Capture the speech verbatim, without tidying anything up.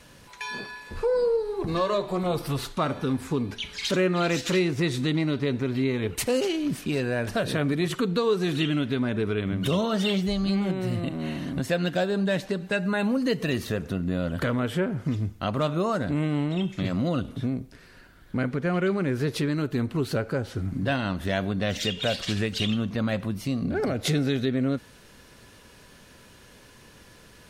Uh, norocul nostru spart în fund. Trenul are treizeci de minute întârziere. Ce-i fie da, și am venit și cu douăzeci de minute mai devreme. douăzeci de minute? Mm. Înseamnă că avem de așteptat mai mult de trei sferturi de oră. Cam așa? Aproape o oră? Mm. E mult. Mm. Mai puteam rămâne zece minute în plus acasă. Da, am fi avut de așteptat cu zece minute mai puțin. Da, la cincizeci de minute.